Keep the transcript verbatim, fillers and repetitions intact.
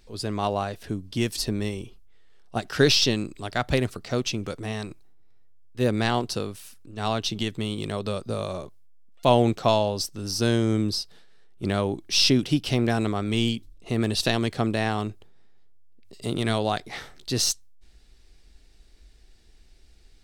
was in my life who give to me. Like Christian, like I paid him for coaching, but man, the amount of knowledge he gave me, you know, the the phone calls, the Zooms, you know, shoot, he came down to my meet, him and his family come down, and, you know, like, just